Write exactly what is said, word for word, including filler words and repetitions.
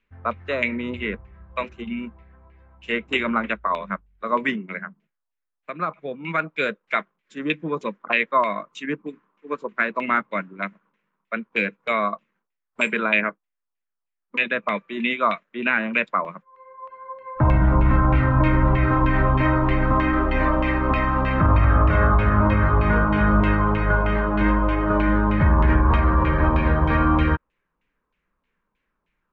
รับแจ้งมีเหตุต้องทิ้งเค้กที่กำลังจะเป่าครับ แล้วก็วิ่งเลยครับสำหรับผมวันเกิดกับชีวิตผู้ประสบภัยก็ชีวิตผู้ผู้ประสบภัยต้องมาก่อนอยู่แล้วครับวันเกิดก็ไม่เป็นไรครับ ไม่ได้เป่าปีนี้ก็ปีหน้ายังได้เป่าครับ